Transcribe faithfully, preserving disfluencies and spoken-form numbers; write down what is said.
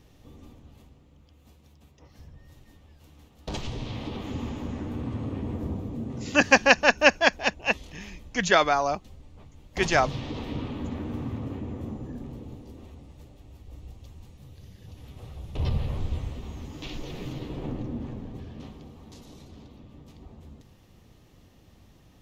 Good job, Aloe. Good job.